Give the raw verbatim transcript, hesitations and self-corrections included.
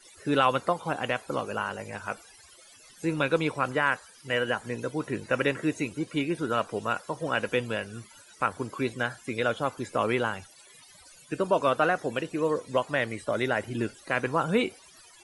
คือเรามันต้องคอยอะแดปตลอดเวลาอะไรเงี้ยครับซึ่งมันก็มีความยากในระดับหนึ่งถ้าพูดถึงแต่ประเด็นคือสิ่งที่พีคที่สุดสำหรับผมอะก็คงอาจจะเป็นเหมือนฝั่งคุณคริสนะสิ่งที่เราชอบคือสตอรี่ไลน์คือต้องบอกก่อนตอนแรกผมไม่ได้คิดว่า Rockman มีสตอรี่ไลน์ที่ลึกกลายเป็นว่าเฮ้ย